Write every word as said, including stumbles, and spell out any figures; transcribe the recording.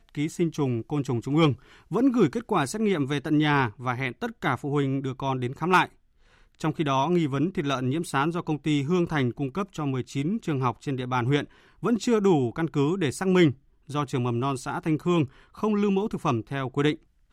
ký sinh trùng côn trùng Trung ương vẫn gửi kết quả xét nghiệm về tận nhà và hẹn tất cả phụ huynh đưa con đến khám lại. Trong khi đó, nghi vấn thịt lợn nhiễm sán do công ty Hương Thành cung cấp cho mười chín trường học trên địa bàn huyện vẫn chưa đủ căn cứ để xác minh do trường mầm non xã Thanh Khương không lưu mẫu thực phẩm theo quy định.